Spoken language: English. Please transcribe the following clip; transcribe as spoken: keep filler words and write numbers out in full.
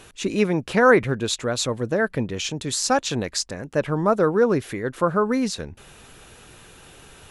She even carried her distress over their condition to such an extent that her mother really feared for her reason.